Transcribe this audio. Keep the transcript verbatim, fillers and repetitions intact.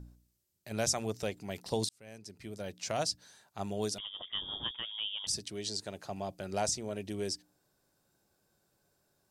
unless I'm with like my close friends and people that I trust, I'm always situation is going to come up. And last thing you want to do is